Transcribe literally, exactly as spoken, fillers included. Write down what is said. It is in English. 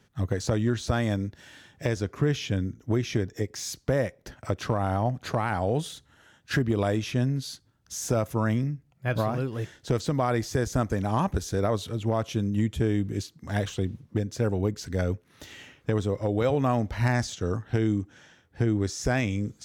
Okay, so you're saying as a Christian, we should expect a trial, trials, tribulations, suffering. Absolutely. Right? So if somebody says something opposite, I was, I was watching YouTube, it's actually been several weeks ago, there was a, a well-known pastor who who was saying